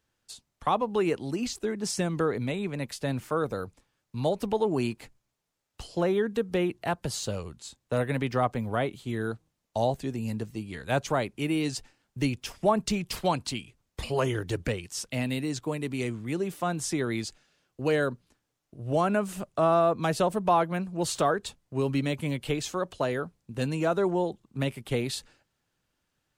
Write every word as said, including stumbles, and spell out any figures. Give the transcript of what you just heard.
probably at least through December. It may even extend further. Multiple a week, player debate episodes that are going to be dropping right here all through the end of the year. That's right. It is the twenty twenty player debates, and it is going to be a really fun series where one of uh, myself or Bogman will start. We'll be making a case for a player. Then the other will make a case.